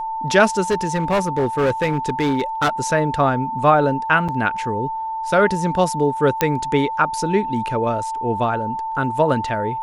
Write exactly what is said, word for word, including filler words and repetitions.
Just as it is impossible for a thing to be, at the same time, violent and natural, so it is impossible for a thing to be absolutely coerced or violent and voluntary